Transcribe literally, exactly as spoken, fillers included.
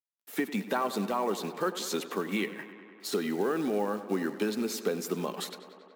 fifty thousand dollars in purchases per year, so you earn more where your business spends the most.